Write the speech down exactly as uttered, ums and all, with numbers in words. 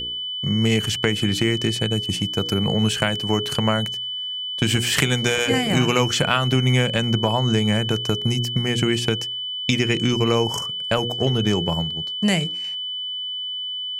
meer gespecialiseerd is. Hè, dat je ziet dat er een onderscheid wordt gemaakt tussen verschillende ja, ja. urologische aandoeningen en de behandelingen. Hè, dat dat niet meer zo is dat iedere uroloog elk onderdeel behandelt. Nee.